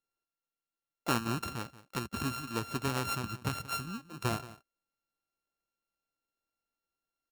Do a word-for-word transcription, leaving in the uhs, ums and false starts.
En outre, elle préside la fédération du parti dans